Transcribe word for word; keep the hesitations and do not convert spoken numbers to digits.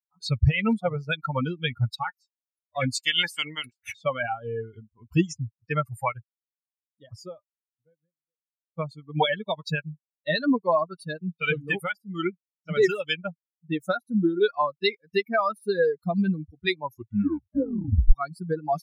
Så Panums repræsentant kommer ned med en kontrakt og en skældende sølvmønt, som er øh, prisen, det man får for det. Ja. Og så, så må alle gå op og tage den. Alle må gå op og tage den. Så det, det er første mølle, når man det, sidder og venter. Det er første mølle, og det, det kan også øh, komme med nogle problemer, fordi konkurrence mellem os